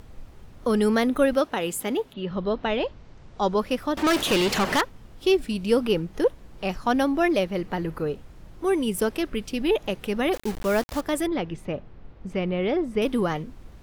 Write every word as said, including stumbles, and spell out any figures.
অনুমান কৰিব পাৰিছানে কি হ'ব পাৰে? অৱশেষত মই খেলি থকা সেই ভিডিঅ' গেমটোত এশ নম্বৰ লেভেল পালোগৈ। মোৰ নিজকে পৃথিৱীৰ একেবাৰে ওপৰত থকা যেন লাগিছে। General Z one